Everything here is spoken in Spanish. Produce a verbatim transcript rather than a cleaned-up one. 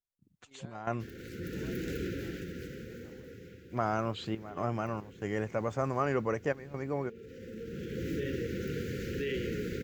Y ya, Man, llegó varias y nada, y ajá, bueno. mano, sí, mano, hermano, no sé qué le está pasando, mano. Y lo peor es que a mí, a mí como que de, de